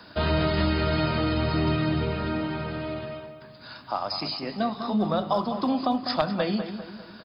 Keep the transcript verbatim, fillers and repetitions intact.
好，谢谢。那和我们澳洲东方传媒